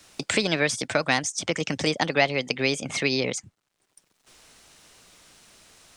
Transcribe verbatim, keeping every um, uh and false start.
Pre-university programs typically complete undergraduate degrees in three years.